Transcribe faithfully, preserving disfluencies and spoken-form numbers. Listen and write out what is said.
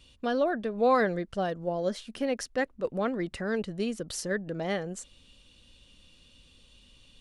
"My Lord de Warenne," replied Wallace, "you can expect but one return to these absurd demands."